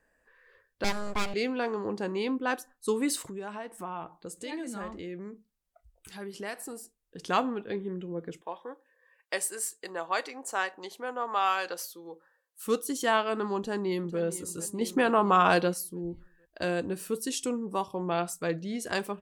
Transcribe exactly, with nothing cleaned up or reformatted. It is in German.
dann dein Leben lang im Unternehmen bleibst, so wie es früher halt war. Das Ding ja, genau. ist halt eben, habe ich letztens, ich glaube, mit irgendjemandem drüber gesprochen, es ist in der heutigen Zeit nicht mehr normal, dass du vierzig Jahre in einem Unternehmen bist. Es ist nicht mehr normal, dass du äh, eine vierzig-Stunden-Woche machst, weil die ist einfach